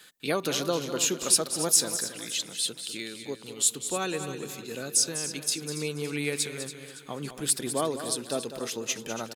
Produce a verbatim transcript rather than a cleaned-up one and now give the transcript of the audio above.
Я вот ожидал небольшую просадку в оценках лично. Все-таки год не выступали, новая федерация объективно менее влиятельная, а у них плюс три балла к результату прошлого чемпионата.